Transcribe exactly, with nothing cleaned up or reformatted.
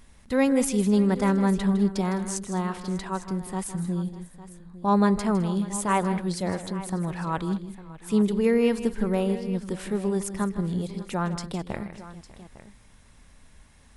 During this evening, Madame Montoni danced, laughed, and talked incessantly, while Montoni, silent, reserved, and somewhat haughty, seemed weary of the parade and of the frivolous company it had drawn together.